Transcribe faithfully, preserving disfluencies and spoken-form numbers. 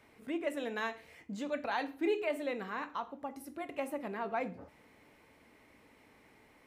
free कैसे लेना है, जियो का ट्रायल फ्री कैसे लेना है, आपको पार्टिसिपेट कैसे करना है गाइस